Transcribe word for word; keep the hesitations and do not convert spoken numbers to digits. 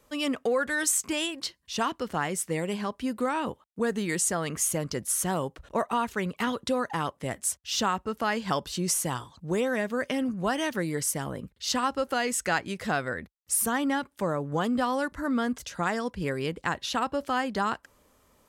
million orders stage? Shopify's there to help you grow. Whether you're selling scented soap or offering outdoor outfits, Shopify helps you sell. Wherever and whatever you're selling, Shopify's got you covered. Sign up for a one dollar per month trial period at shopify dot com.